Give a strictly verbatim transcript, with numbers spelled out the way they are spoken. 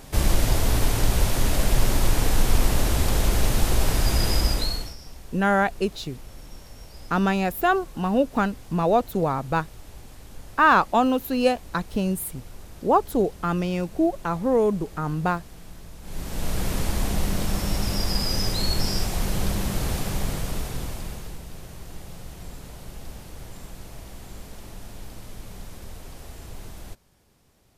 Nara echi. Amanyasam mahokwan ma woto aba. A ono so ye akensi. Woto amanyaku ahoro do amba.